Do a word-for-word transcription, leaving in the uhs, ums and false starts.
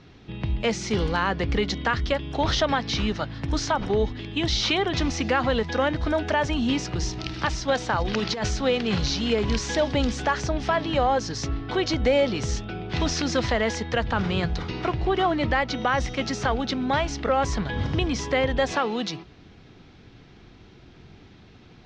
É cilada acreditar que a cor chamativa, o sabor e o cheiro de um cigarro eletrônico não trazem riscos. A sua saúde, a sua energia e o seu bem-estar são valiosos. Cuide deles. O SUS oferece tratamento. Procure a unidade básica de saúde mais próxima. Ministério da Saúde.